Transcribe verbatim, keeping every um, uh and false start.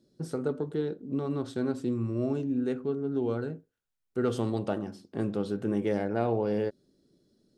Me salta porque no, no sean así muy lejos los lugares, pero son montañas. Entonces tenés que dar la vuelta